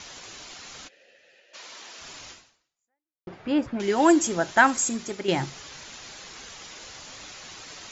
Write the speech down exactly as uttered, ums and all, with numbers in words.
песню леонтьева там в сентябре